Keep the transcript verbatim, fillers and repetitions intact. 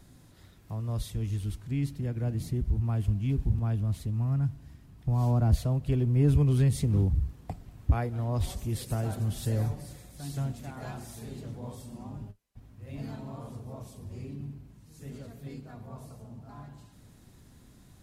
ao nosso Senhor Jesus Cristo e agradecer por mais um dia, por mais uma semana, com a oração que Ele mesmo nos ensinou. Pai nosso que estais no céu, santificado seja o vosso nome, venha a nós o vosso reino, seja feita a vossa vontade,